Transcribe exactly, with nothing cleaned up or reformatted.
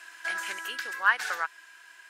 and can eat a wide variety